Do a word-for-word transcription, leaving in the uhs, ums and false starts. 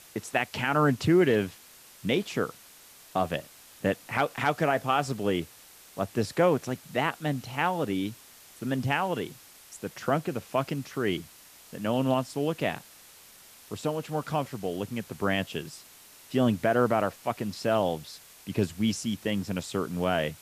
it's that counterintuitive nature of it. That how how could I possibly let this go? It's like that mentality. It's the mentality. It's the trunk of the fucking tree that no one wants to look at. We're so much more comfortable looking at the branches, feeling better about our fucking selves because we see things in a certain way.